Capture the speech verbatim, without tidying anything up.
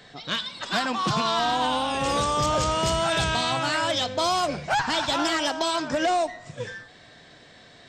ให้น้องโอ้อย่าบ้องนะอย่าบ้องให้จะหน้าละบ้องคือลูก